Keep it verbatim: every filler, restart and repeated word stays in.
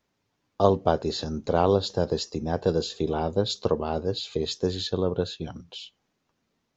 El pati central està destinat a desfilades, trobades, festes i celebracions.